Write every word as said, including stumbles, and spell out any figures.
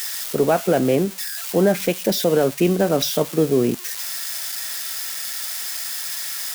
probablement, un efecte sobre el timbre del so produït.